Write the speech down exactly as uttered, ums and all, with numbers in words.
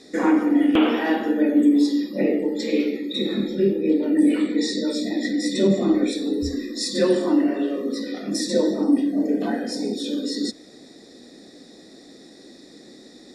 confident we'll have the revenues that it will take to completely eliminate the sales tax and still fund our schools, still fund our roads, and still fund other private state services.